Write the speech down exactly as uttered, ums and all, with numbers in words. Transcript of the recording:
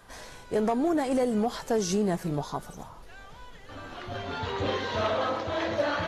ينضمون إلى المحتجين في المحافظة.